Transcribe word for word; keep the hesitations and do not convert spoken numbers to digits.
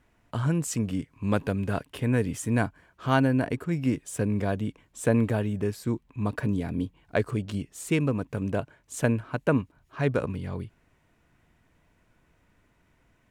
ꯑꯍꯟꯁꯤꯡꯒꯤ ꯃꯇꯝꯗ ꯈꯦꯟꯅꯔꯤꯁꯤꯅ ꯍꯥꯟꯅꯅ ꯑꯩꯈꯣꯏꯒꯤ ꯁꯟ ꯒꯥꯔꯤ ꯁꯟ ꯒꯥꯔꯤꯗꯁꯨ ꯃꯈꯟ ꯌꯥꯝꯃꯤ ꯑꯩꯈꯣꯏꯒꯤ ꯁꯦꯝꯕ ꯃꯇꯝꯗ ꯁꯟ ꯍꯥꯠꯇꯝ ꯍꯥꯏꯕ ꯑꯃ ꯌꯥꯎꯏ꯫